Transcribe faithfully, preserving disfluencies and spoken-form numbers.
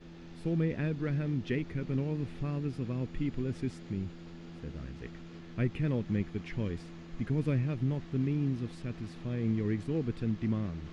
So may Abraham, Jacob, and all the fathers of our people assist me, said Isaac. I cannot make the choice, because I have not the means of satisfying your exorbitant demand.